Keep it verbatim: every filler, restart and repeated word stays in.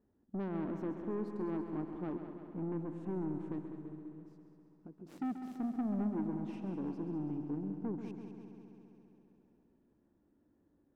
Now, as I paused to light my pipe and never found fragments, I perceived something more than the shadows of a neighbouring bush.